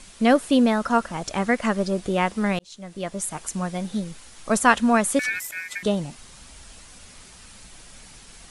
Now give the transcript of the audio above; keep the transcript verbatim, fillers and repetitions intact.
No female coquette ever coveted the admiration of the other sex more than he, or sought more assiduously to gain it.